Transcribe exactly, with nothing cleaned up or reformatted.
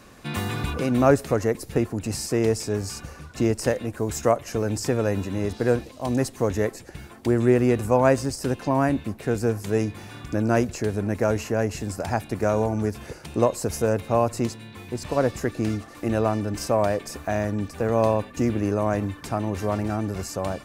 In most projects, people just see us as geotechnical, structural and civil engineers, but on this project we're really advisors to the client because of the, the nature of the negotiations that have to go on with lots of third parties. It's quite a tricky inner London site and there are Jubilee Line tunnels running under the site.